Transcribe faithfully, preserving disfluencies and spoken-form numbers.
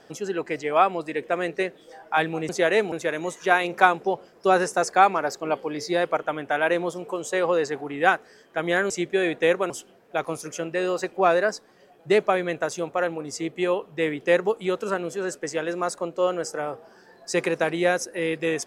y lo que llevamos directamente al municipio. Anunciaremos ya en campo todas estas cámaras. Con la policía departamental haremos un consejo de seguridad. También al municipio de Viterbo, bueno, la construcción de doce cuadras de pavimentación para el municipio de Viterbo y otros anuncios especiales más con todas nuestras secretarías eh, de despacho.